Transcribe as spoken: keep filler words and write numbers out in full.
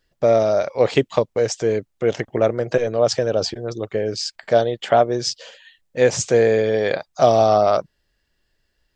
pa- o hip hop, este, particularmente de nuevas generaciones, lo que es Kanye, Travis, este, ah,